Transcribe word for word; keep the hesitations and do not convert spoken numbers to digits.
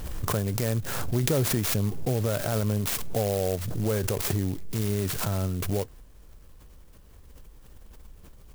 And again, we go through some other elements of where Doctor Who is and what